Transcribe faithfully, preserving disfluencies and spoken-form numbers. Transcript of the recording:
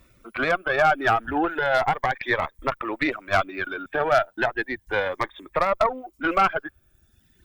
اليمدة يعني عملوا أربع كيرات نقلوا بهم يعني سواء لإعدادية مقسم التراب أو للمعهد